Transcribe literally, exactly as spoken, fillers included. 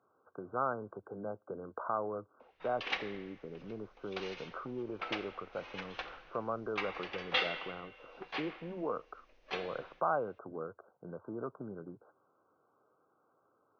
designed to connect and empower backstage and administrative and creative theater professionals from underrepresented backgrounds. If you work or aspire to work in the theater community,